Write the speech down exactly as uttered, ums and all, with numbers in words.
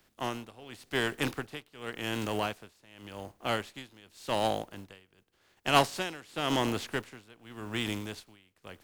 on the Holy Spirit, in particular in the life of Samuel, or excuse me, of Saul and David. And I'll center some on the scriptures that we were reading this week, like